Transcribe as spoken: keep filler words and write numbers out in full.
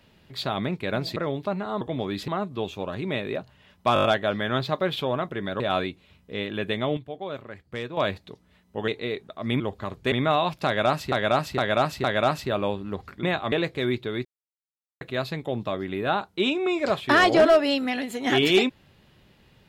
examen, que eran cinco preguntas nada más, como dice más, dos horas y media, para que al menos esa persona, primero que Adi, eh, le tenga un poco de respeto a esto. Porque eh, a mí los carteles, a mí me ha dado hasta gracia, gracia, gracia, gracia, los, los carteles que he visto, he visto que hacen contabilidad, inmigración. Ah, yo lo vi, me lo enseñaste.